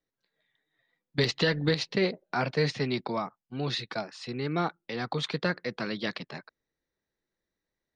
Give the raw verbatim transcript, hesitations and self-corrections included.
Besteak beste, arte eszenikoa, musika, zinema, erakusketak eta lehiaketak.